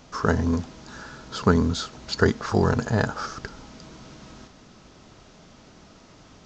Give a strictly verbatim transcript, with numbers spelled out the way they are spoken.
Frame swings straight fore and aft.